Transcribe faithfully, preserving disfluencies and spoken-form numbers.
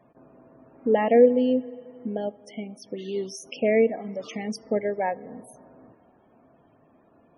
Latterly, milk tanks were used, carried on the transporter wagons.